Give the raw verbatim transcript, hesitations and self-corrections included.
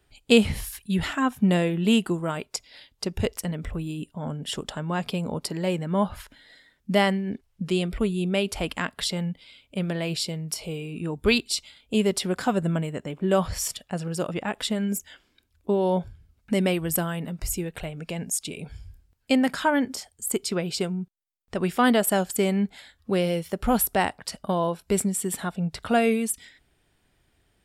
If you have no legal right to put an employee on short-time working or to lay them off, then the employee may take action in relation to your breach, either to recover the money that they've lost as a result of your actions, or they may resign and pursue a claim against you. In the current situation that we find ourselves in, with the prospect of businesses having to close,